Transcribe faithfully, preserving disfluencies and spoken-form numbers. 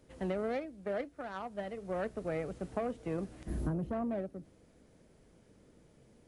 And they were very, very proud that it worked the way it was supposed to. I'm Michelle Murray for